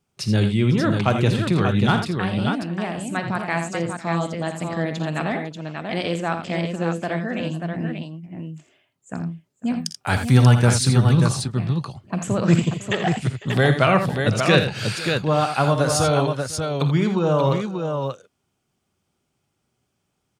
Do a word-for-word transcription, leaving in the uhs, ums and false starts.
to know you. And you're a podcaster too, are you not? Are you not? Yes, my podcast is called Let's Encourage One Another, and it is about caring for those that are hurting, that are hurting, and so. Yeah, I feel like that's super like that's super biblical. Absolutely, absolutely. Very powerful. Very that's powerful. good. That's good. Well, I love that. So, I love that. So we will. We will.